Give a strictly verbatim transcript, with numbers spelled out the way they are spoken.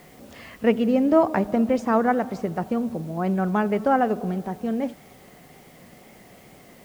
requiriendo a esta empresa ahora la presentación, como es normal, de toda la documentación necesaria